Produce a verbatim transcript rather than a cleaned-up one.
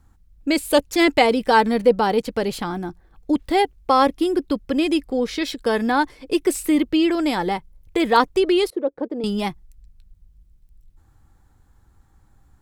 में सच्चैं पैरी कार्नर दे बारे च परेशान आं। उत्थै पार्किंग तुप्पने दी कोशश करना इक सिरपीड़ होने आह्‌ला ऐ, ते राती बी एह् सुरक्खत नेईं ऐ।